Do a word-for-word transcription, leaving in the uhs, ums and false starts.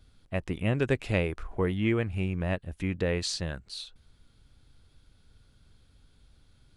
at the end of the cape where you and he met a few days since.